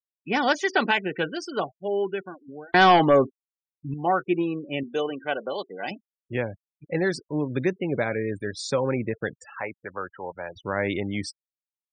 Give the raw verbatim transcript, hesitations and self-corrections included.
yeah, let's just unpack this, because this is a whole different realm of marketing and building credibility, right? Yeah. And there's, well, the good thing about it is there's so many different types of virtual events, right? And you